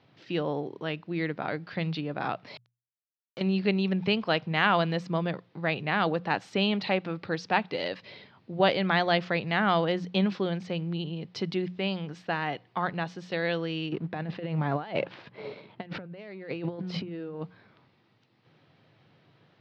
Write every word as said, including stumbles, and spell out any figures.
feel like weird about or cringy about. And you can even think like now in this moment right now with that same type of perspective, what in my life right now is influencing me to do things that aren't necessarily benefiting my life. And from there, you're able to